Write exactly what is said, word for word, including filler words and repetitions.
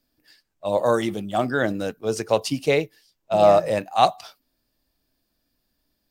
or, or even younger, and the, what's it called? T K uh, yeah. and up.